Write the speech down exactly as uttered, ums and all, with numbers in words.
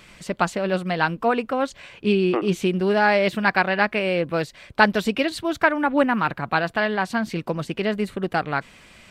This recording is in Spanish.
ese paseo de los melancólicos y, y sin duda es una carrera que, pues, tanto si quieres buscar una buena marca para estar en la Sunsilk como si quieres disfrutarla